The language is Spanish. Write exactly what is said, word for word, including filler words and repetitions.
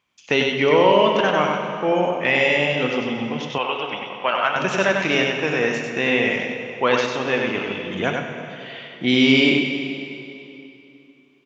Este, yo trabajo eh, los domingos, todos los domingos. Bueno, antes era cliente de este puesto de biología y